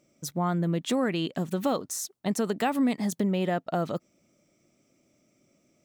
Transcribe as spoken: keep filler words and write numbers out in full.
has won the majority of the votes. And so the government has been made up of a